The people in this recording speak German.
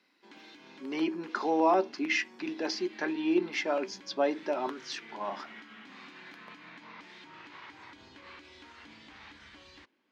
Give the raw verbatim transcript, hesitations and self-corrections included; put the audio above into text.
Neben Kroatisch gilt das Italienische als zweite Amtssprache.